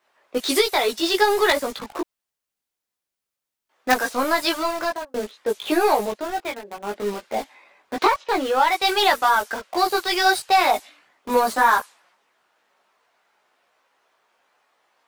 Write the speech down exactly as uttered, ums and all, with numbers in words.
で、気づいたらいちじかんぐらいその特なんかそんな自分が多分きっと機能を求めてるんだなと思って。まあ、確かに言われてみれば、学校卒業して、もうさ、